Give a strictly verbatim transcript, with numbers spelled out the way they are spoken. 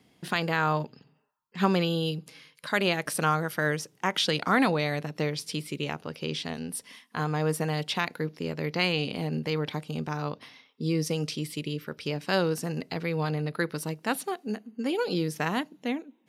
find out how many cardiac sonographers actually aren't aware that there's T C D applications. Um, I was in a chat group the other day, and they were talking about using T C D for P F Os, and everyone in the group was like, that's not, they don't use that. They're,